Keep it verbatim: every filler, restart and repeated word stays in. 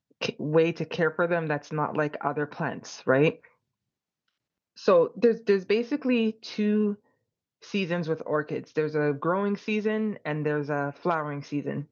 way to care for them that's not like other plants, right? So there's there's basically two seasons with orchids. There's a growing season and there's a flowering season.